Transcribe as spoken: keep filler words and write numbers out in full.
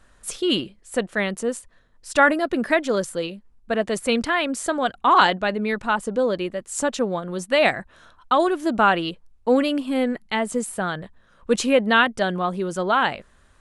"It's he," said Francis, starting up incredulously, but at the same time somewhat awed by the mere possibility that such a one was there, out of the body, owning him as his son, which he had not done while he was alive.